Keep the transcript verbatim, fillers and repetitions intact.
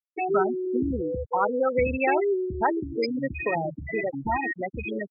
Front Audio Radio, touchscreen display, to the product messaging